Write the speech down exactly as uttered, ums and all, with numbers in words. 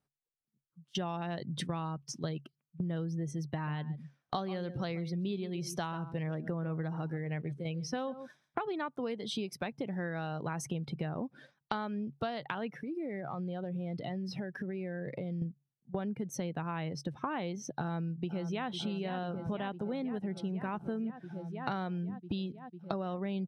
jaw dropped, like knows this is bad. All the All other the players, players immediately stop and are like going over to hug her and everything. So probably not the way that she expected her uh, last game to go. Um, but Ali Krieger, on the other hand, ends her career in, one could say, the highest of highs, um, because, um, yeah, because, she uh, yeah, pulled yeah, out the win yeah, with her team yeah, Gotham, yeah, because, yeah, um, yeah, beat yeah, O L Reign